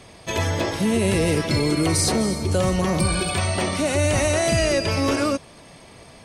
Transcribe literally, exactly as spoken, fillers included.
हे पुरुषोत्तम हे